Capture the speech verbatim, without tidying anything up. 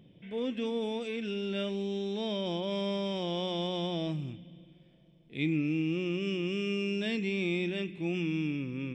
اعبدوا إلا الله إنني لكم